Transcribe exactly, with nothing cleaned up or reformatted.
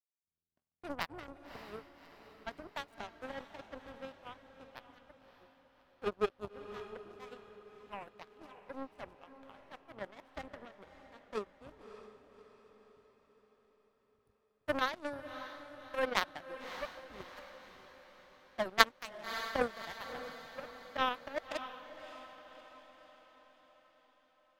Phiên bản năm mà chúng ta search lên trên ti vi có thì việc gì ngồi chặt in sầm lọc hỏi trong cái nền trên trong mình tìm kiếm. Tôi nói như tôi làm tại Việt Nam rất nhiều từ năm hai nghìn không trăm lẻ bốn cho tới